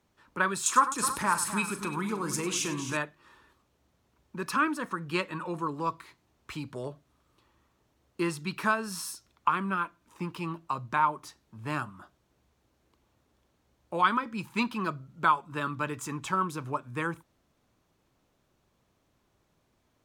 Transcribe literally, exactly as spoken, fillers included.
But I was struck this past week with the realization that the times I forget and overlook people is because I'm not thinking about them. Oh, I might be thinking about them, but it's in terms of what they're